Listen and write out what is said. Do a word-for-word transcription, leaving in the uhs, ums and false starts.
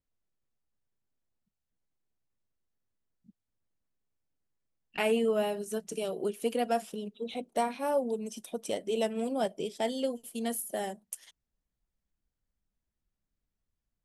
ايوه بالظبط كده، والفكره بقى في الملح بتاعها، وان انتي تحطي قد ايه ليمون وقد ايه خل، وفي ناس.